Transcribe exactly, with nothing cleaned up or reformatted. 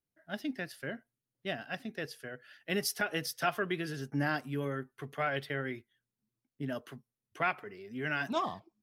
I think that's fair. Yeah, I think that's fair. And it's t- it's tougher because it's not your proprietary, you know, pr- property. You're not. No.